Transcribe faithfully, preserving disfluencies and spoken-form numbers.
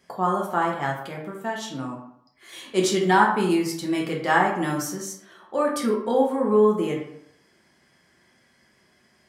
qualified healthcare professional. It should not be used to make a diagnosis or to overrule the